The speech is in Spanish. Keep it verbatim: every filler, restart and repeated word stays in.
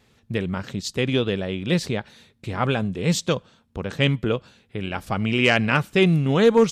del magisterio de la Iglesia que hablan de esto. Por ejemplo, en la familia nacen nuevos